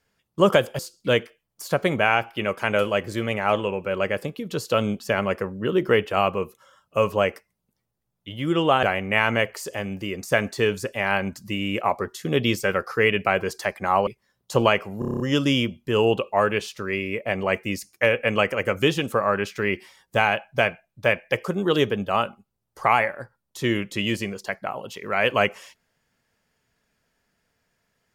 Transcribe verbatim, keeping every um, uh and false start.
Look, I, I like stepping back, you know, kind of like zooming out a little bit. Like, I think you've just done, Sam, like a really great job of, of like utilize dynamics and the incentives and the opportunities that are created by this technology to like really build artistry and like these and like like a vision for artistry that that that that couldn't really have been done prior to to using this technology, right? Like